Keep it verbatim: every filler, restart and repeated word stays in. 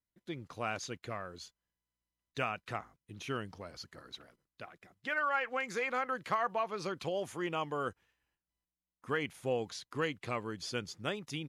classic cars dot com. Insuring classic cars, rather. Dot com. Get it right, Wings. eight hundred CAR-BUFF is our toll-free number. Great folks, great coverage since nineteen